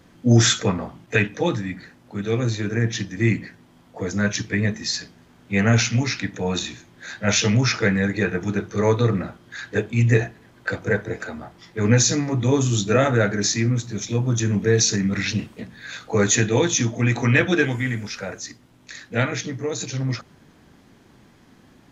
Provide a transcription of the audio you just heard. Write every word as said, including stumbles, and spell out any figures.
uspono. Taj podvig koji dolazi od reči dvig, koja znači penjati se, je naš muški poziv, naša muška energija da bude prodorna, da ide ka preprekama. Da unesemo dozu zdrave agresivnosti, oslobođenu besa i mržnje, koja će doći ukoliko ne budemo bili muškarci. Današnji prosječan muškarci